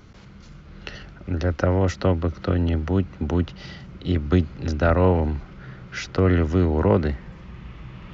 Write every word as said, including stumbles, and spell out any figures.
Для того, чтобы кто-нибудь будь и быть здоровым, что ли вы уроды?